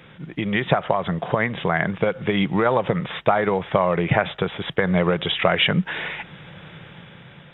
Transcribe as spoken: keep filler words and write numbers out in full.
in New South Wales and Queensland that the relevant state authority has to suspend their registration.